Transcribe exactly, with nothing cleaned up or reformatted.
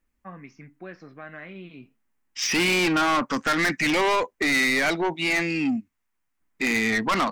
Oh, mis impuestos van ahí. Sí, no, totalmente. Y luego, eh, algo bien, eh, bueno,